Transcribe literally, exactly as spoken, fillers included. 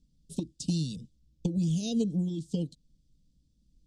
team, but we haven't really focused